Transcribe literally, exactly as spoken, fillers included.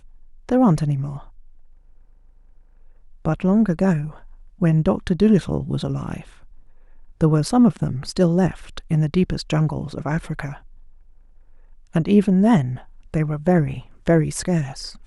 There aren't any more. But long ago, when Doctor Dolittle was alive, there were some of them still left in the deepest jungles of Africa. And even then, they were very, very scarce.